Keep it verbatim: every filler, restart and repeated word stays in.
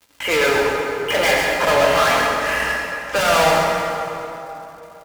to connect Portland Line. So